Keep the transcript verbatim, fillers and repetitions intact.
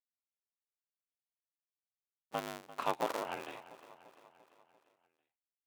나는 각오를 할래.